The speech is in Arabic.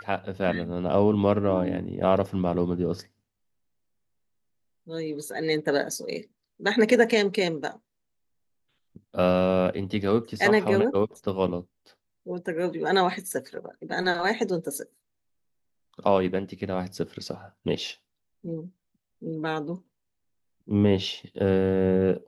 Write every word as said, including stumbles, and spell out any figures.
حق فعلا، انا اول مرة يعني اعرف المعلومة دي اصلا. طيب اسألني انت بقى سؤال. ده احنا كده كام كام بقى؟ آه انتي جاوبتي انا صح وانا جاوبت. جاوبت غلط. وانت جاوب، يبقى انا واحد صفر بقى، يبقى انا واحد وانت صفر. اه يبقى انتي كده واحد صفر صح، ماشي. مم. اللي بعده. ماشي. آه